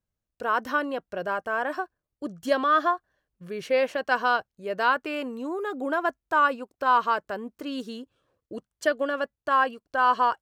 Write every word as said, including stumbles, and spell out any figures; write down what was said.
प्राधान्यप्रदातारः उद्यमाः, विशेषतः यदा ते न्यूनगुणवत्तायुक्ताः तन्त्रीः उच्चगुणवत्तायुक्ताः